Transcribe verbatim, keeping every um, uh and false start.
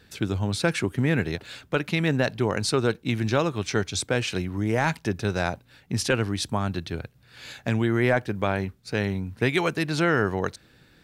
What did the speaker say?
through the homosexual community. But it came in that door. And so the evangelical church especially reacted to that instead of responded to it. And we reacted by saying, they get what they deserve, or